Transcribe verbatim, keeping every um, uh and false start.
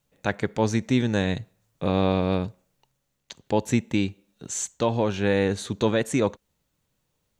také pozitívne uh, pocity z toho, že sú to veci, o